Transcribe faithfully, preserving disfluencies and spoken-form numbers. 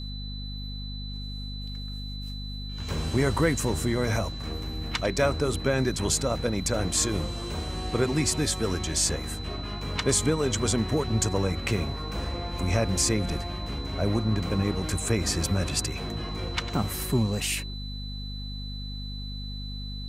We are grateful for your help. I doubt those bandits will stop anytime soon, but at least this village is safe. This village was important to the late king. If we hadn't saved it, I wouldn't have been able to face His Majesty. How foolish.